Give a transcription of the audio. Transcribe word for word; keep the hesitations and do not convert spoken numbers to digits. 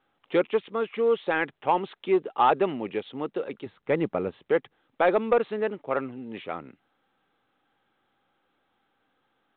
Churches منٛز چھُ Saint Thomas کِد آدم مجسمہٕ تہٕ أکِس کنہِ پلس پٮ۪ٹھ پیغمبر سٕنٛدٮ۪ن کھۄرن ہُنٛد نشان۔